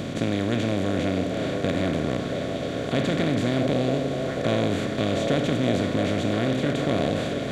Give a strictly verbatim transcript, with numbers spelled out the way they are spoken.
in the original version that Andy wrote. I took an example of a stretch of music, measures nine through twelve,